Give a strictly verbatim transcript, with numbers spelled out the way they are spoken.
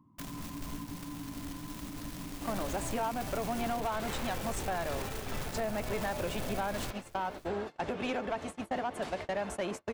Ono, zasíláme provoněnou vánoční atmosférou. Přejeme klidné prožití vánočních svátků a dobrý rok dva tisíce dvacet, ve kterém se jistoty